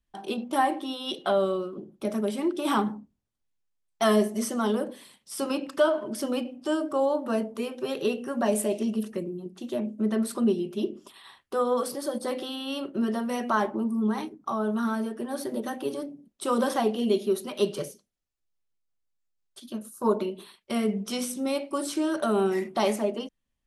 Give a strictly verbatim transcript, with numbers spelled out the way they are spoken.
एक था कि अ, क्या था क्वेश्चन कि हाँ, अ, जैसे मान लो सुमित का सुमित को बर्थडे पे एक बाईसाइकिल गिफ्ट करनी है, ठीक है, मतलब उसको मिली थी। तो उसने सोचा कि मतलब वह पार्क में घूमा है और वहां जाकर ना उसने देखा कि जो चौदह साइकिल देखी उसने एक जैसी, ठीक है, फोर्टीन, जिसमें कुछ टाई साइकिल